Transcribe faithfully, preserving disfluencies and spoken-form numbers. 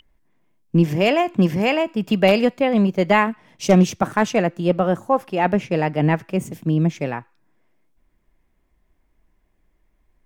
נבהלת, נבהלת, היא תיבהל יותר אם היא תדע שהמשפחה שלה תהיה ברחוב, כי אבא שלה גנב כסף מאמא שלה.